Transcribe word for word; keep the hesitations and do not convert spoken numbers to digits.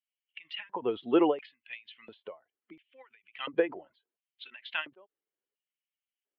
You can tackle those little aches and pains from the start, before they become big ones. So next time, don't